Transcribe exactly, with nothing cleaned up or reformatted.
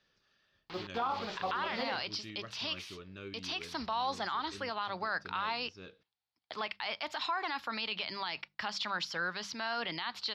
You know, I don't know. It just it takes it takes some balls and honestly a lot of work. I like it's hard enough for me to get in like customer service mode, and that's just